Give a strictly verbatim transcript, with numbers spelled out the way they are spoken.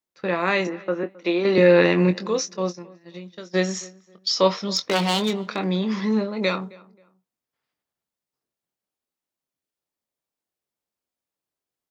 Naturais e fazer trilha é muito gostoso, né, a gente às vezes sofre uns perrengue no caminho, mas é legal.